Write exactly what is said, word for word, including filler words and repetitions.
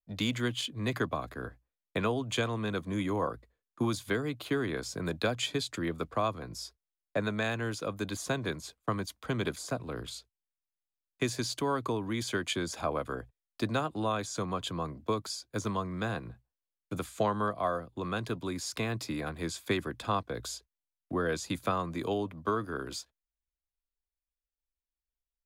Diedrich Knickerbocker, an old gentleman of New York who was very curious in the Dutch history of the province and the manners of the descendants from its primitive settlers. His historical researches, however, did not lie so much among books as among men, for the former are lamentably scanty on his favorite topics, whereas he found the old burghers